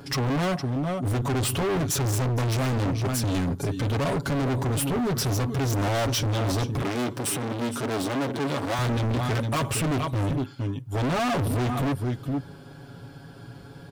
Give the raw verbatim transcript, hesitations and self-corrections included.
що вона використовується за бажанням пацієнта. Епідуралка не використовується за призначенням, за приписом лікаря, за наполяганням лікаря. Абсолютно ні. Вона виклює